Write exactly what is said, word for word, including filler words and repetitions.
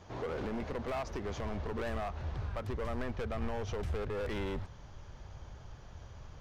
Le microplastiche sono un problema particolarmente dannoso per i